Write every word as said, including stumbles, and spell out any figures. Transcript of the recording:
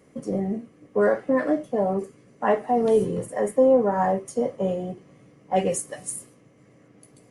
Again, were apparently killed by Pylades as they arrived to aid Aegisthus.